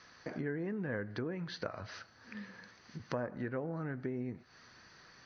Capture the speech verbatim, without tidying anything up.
You're in there doing stuff, but you don't want to be